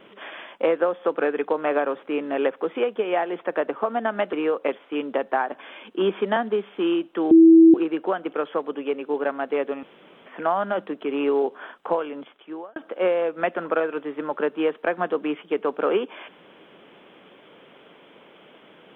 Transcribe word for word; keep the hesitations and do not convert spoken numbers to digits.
εδώ στο Προεδρικό Μέγαρο στην Λευκοσία και οι άλλοι στα κατεχόμενα μέτριο Ερσίν Τατάρ. Η συνάντηση του ειδικού αντιπροσώπου του Γενικού Γραμματέα των Εθνών, του κυρίου Κόλιν Στιούαρτ, με τον Πρόεδρο της Δημοκρατίας πραγματοποιήθηκε το πρωί.